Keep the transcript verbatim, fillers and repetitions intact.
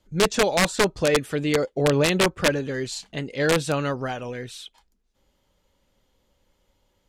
Mitchell also played for the Orlando Predators and Arizona Rattlers.